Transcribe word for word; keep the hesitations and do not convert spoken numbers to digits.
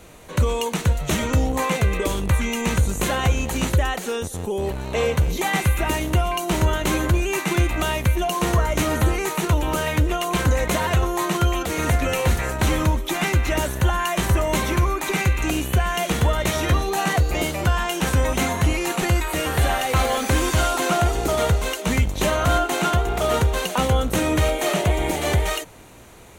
Go, you hold on to society status quo. Hey, yes, I know I'm unique with my flow. I use it so I know that I will disclose. You can't just fly, so you can't decide what you have in mind, so you keep it inside. I want to go, oh, oh, reach up, oh, oh. I want to.